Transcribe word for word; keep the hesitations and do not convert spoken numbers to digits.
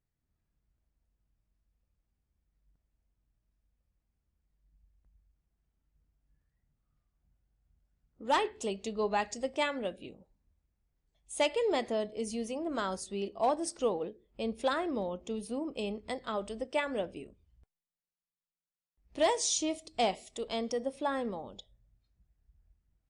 Right-click to go back to the camera view. Second method is using the mouse wheel or the scroll in fly mode to zoom in and out of the camera view. Press Shift F to enter the fly mode.